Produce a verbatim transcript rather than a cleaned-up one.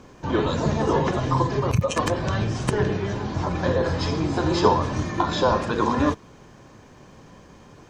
יונתן חותם על במלך הישראלי, המלך ג'ימי הראשון, עכשיו בתוכניות